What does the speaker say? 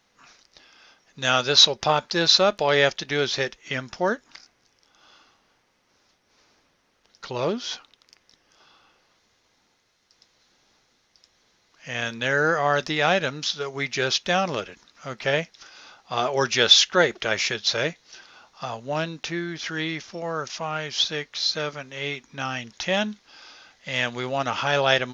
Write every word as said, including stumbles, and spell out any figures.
Now this will pop this up. All you have to do is hit import, close, and there are the items that we just downloaded, okay, uh, or just scraped, I should say. Uh, one, two, three, four, five, six, seven, eight, nine, ten, and we want to highlight them